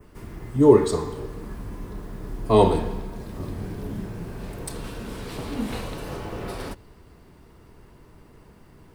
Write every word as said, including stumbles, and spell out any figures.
your example. Amen.